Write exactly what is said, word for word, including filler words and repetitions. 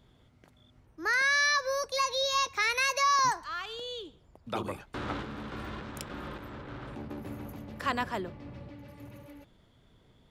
माँ भूख लगी है, खाना दो। आई। दाल भैया। खाना खा लो।